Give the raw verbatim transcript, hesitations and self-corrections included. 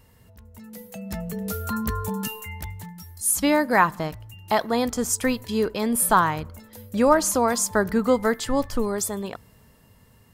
Spherographic, Atlanta Street View Inside, your source for Google Virtual Tours in the